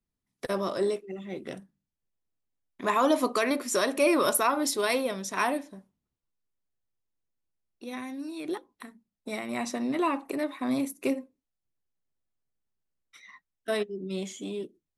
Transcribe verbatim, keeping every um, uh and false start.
طب هقول لك على حاجة. بحاول افكر لك في سؤال كده يبقى صعب شوية، مش عارفة. يعني لا، يعني عشان نلعب كده بحماس كده. طيب ماشي.